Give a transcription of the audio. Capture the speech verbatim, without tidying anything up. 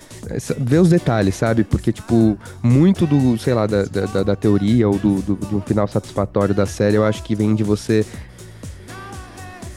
ver os detalhes, sabe? Porque, tipo, muito do, sei lá, da, da, da teoria ou do, do, de um final satisfatório da série, eu acho que vem de você